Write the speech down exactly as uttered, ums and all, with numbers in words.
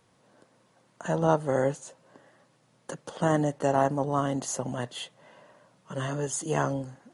I love Earth, the planet that I'm aligned so much. When I was young,